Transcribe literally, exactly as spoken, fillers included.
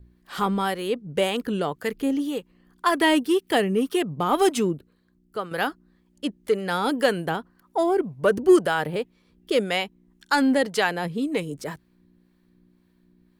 हमारे bank locker के लिए अदायगी करने के बावजूद कमरा इतना गंदा और बदबूदार है कि मैं अंदर जाना ही नहीं चाहता।